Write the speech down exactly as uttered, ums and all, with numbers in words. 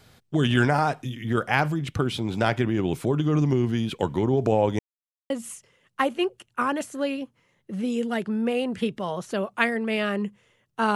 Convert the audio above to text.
where you're not, your average person is not going to be able to afford to go to the movies or go to a ball game. As I think, honestly, the like main people, so Iron Man,